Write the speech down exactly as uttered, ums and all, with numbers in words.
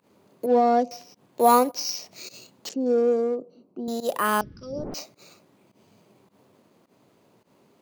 was wants to be a good